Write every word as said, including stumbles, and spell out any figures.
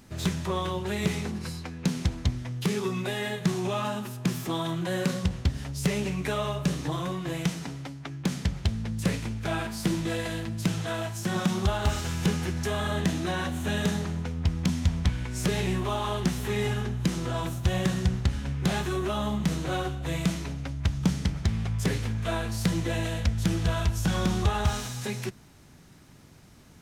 Chipolings kilometer formen stegen gav en månning. Take it back so then tonight's alive. Put the dawn in laughing. Say you wanna feel love then. Never wrong the loving. Take it back so then tonight's alive. Take it